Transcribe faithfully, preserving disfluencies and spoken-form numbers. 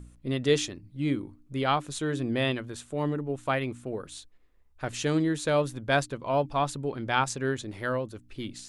In addition, you, the officers and men of this formidable fighting force, have shown yourselves the best of all possible ambassadors and heralds of peace.